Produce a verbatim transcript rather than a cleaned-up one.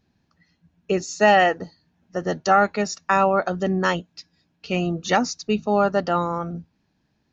It's said that the darkest hour of the night came just before the dawn.